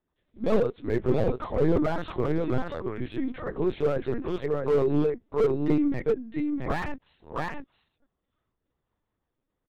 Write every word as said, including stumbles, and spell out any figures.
military, cardiovascular, vascular disease, triglycerides, triglycerides, prolemic, rats, rats.